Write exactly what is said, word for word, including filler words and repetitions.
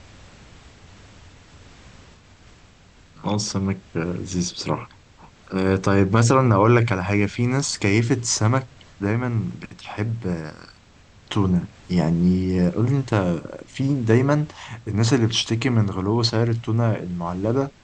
اه السمك آه، لذيذ بصراحة. آه، طيب مثلا أقول لك على حاجة، في ناس كيفة السمك دايما بتحب آه، تونة يعني. آه، قول لي أنت، في دايما الناس اللي بتشتكي من غلو سعر التونة المعلبة